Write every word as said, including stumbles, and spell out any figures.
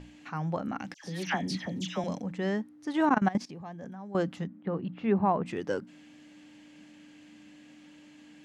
韩文嘛，可是翻成中文，我觉得这句话还蛮喜欢的。然后我也觉得有一句话，我觉得